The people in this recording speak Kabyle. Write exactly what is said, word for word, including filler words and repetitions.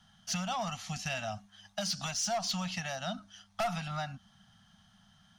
tura ur reffut ara aseggas-a s wakraren qabel ma